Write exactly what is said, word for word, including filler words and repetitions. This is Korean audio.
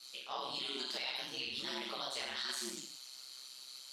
어, 이름부터 약간 되게 미남일 것 같지 않아? 하승.